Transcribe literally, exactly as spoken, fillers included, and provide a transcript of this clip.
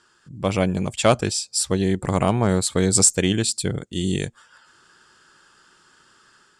бажання навчатись своєю програмою, своєю застарілістю і